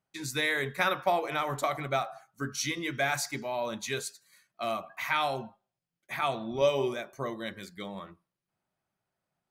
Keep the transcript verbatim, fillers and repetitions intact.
there, and kind of Paul and I were talking about Virginia basketball and just uh, how how low that program has gone.